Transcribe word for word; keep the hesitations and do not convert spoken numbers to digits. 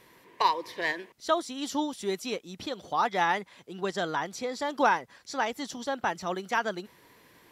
保存。消息一出，学界一片哗然，因为这蓝千山馆是来自出身板桥林家的林。